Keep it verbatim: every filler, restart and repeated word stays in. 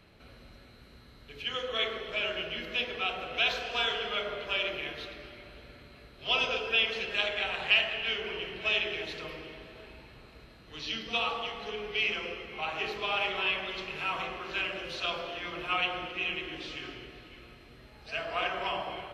If you're a great competitor and you think about the best player you ever played against, one of the things that that guy had to do when you played against him was you thought you couldn't beat him by his body language and how he presented himself to you and how he competed against you. Is that right or wrong?